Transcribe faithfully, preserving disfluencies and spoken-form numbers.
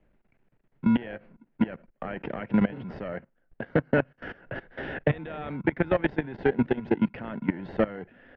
Yeah, yep, I, I can imagine so. And um, because obviously there's certain themes that you can't use, so